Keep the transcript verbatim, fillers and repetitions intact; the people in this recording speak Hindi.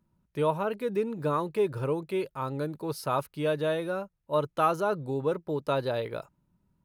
त्योहार के दिन गाँव के घरों के आँगन को साफ किया जाएगा और ताज़ा गोबर पोता जाएगा।